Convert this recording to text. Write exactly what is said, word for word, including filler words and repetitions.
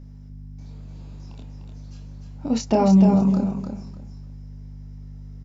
устал немного